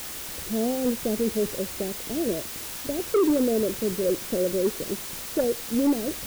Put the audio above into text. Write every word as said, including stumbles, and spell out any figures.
Palm Self-Imposed Aesthetic on it. That's going to be a moment for great celebration. So you might